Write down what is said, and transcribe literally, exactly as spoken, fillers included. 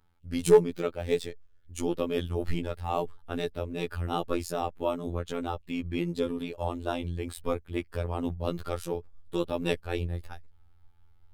બીજો મિત્ર કહે છે, જો તમે લોભી ન થાવ અને તમને ઘણા પૈસા આપવાનું વચન આપતી બિનજરૂરી ઓનલાઈન લિંક્સ પર ક્લિક કરવાનું બંધ કરશો, તો તમને કંઈ નહીં થાય.